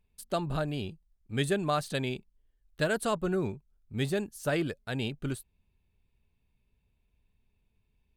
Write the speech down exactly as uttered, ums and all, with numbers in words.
స్తంభాన్ని mizzen mast అని, తెరచాపను mizzen సైల్ అని పిలుస్తారు.